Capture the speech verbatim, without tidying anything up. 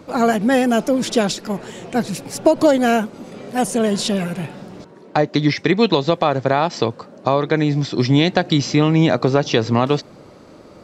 Ale mena to už ťažko, takže spokojná na celej čiare. Aj keď už pribudlo zo pár vrások a organizmus už nie je taký silný ako začias mladosti,